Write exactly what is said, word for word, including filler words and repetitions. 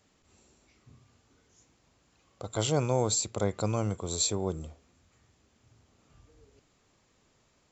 покажи новости про экономику за сегодня